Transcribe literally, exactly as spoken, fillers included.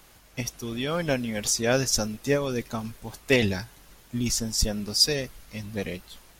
Estudió en la Universidad de Santiago de Compostela, licenciándose en Derecho.